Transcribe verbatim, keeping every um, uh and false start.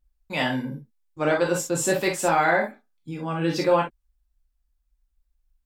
and whatever the specifics are, you wanted it to go on